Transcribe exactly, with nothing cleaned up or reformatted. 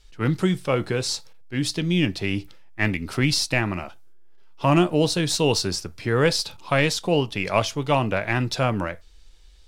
to improve focus, boost immunity, and increase stamina. Hana also sources the purest, highest quality ashwagandha and turmeric.